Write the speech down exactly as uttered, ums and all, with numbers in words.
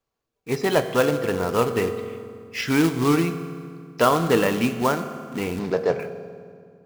Es el actual entrenador de Shrewsbury Town de la League One de Inglaterra.